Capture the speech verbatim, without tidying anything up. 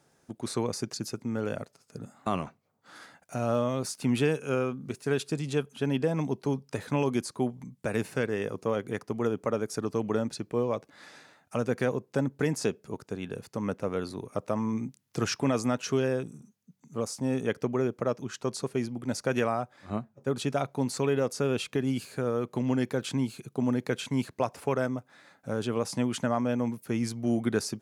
jsou asi třicet miliard. Teda. Ano. Uh, s tím, že uh, bych chtěl ještě říct, že, že nejde jenom o tu technologickou periferii, o to, jak, jak to bude vypadat, jak se do toho budeme připojovat, ale také o ten princip, o který jde v tom metaverzu. A tam trošku naznačuje vlastně, jak to bude vypadat už to, co Facebook dneska dělá. Aha. A to je určitá konsolidace veškerých komunikačních, komunikačních platform, že vlastně už nemáme jenom Facebook, kde si